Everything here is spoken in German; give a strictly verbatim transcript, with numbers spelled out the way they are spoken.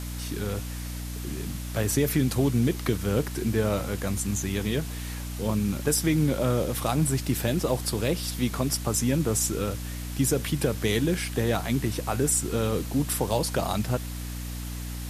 äh, bei sehr vielen Toten mitgewirkt in der äh, ganzen Serie. Und deswegen äh, fragen sich die Fans auch zu Recht, wie konnte es passieren, dass äh, dieser Peter Baelish, der ja eigentlich alles äh, gut vorausgeahnt hat,